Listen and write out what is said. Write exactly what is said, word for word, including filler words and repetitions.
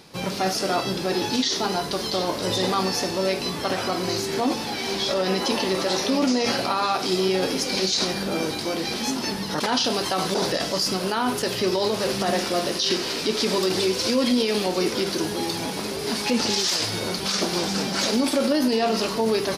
Професора у дворі Ішвана, тобто займаємося великим перекладництвом не тільки літературних, а і історичних творів. Наша мета буде основна – це філологи-перекладачі, які володіють і однією мовою, і другою мовою. А скільки людей? Ну, приблизно я розраховую так